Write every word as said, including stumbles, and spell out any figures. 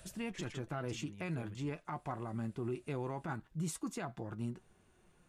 Cercetare și Energie a Parlamentului European, discuția pornind